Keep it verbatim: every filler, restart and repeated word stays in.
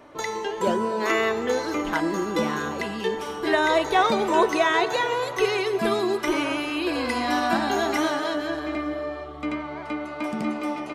Dân an nước thành dài, lời cháu một vài văn chuyên tu